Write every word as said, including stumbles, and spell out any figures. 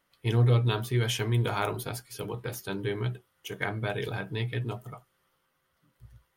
Én odaadnám szívesen mind a háromszáz kiszabott esztendőmet, csak emberré lehetnék egy napra.